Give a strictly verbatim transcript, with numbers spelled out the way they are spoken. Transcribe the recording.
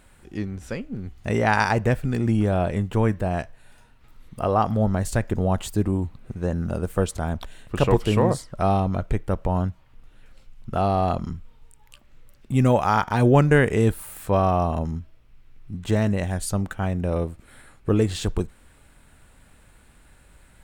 insane. Yeah, I definitely uh, enjoyed that a lot more my second watch through than uh, the first time. A couple sure, things sure. um, I picked up on. Um, you know, I, I wonder if um, Janet has some kind of relationship with